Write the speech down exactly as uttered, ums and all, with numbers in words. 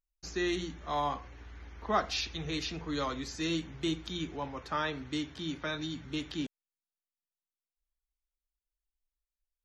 say uh, crutch in Haitian Creole. You say béquille one more time, béquille, finally béquille.